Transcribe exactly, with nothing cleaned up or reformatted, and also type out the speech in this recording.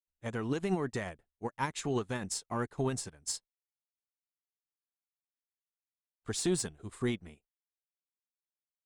either living or dead, or actual events, are a coincidence. For Susan, who freed me.